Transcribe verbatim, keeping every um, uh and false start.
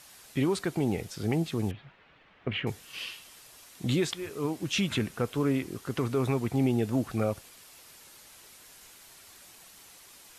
перевозка отменяется, заменить его нельзя. Почему? Если учитель, который, который должно быть не менее двух на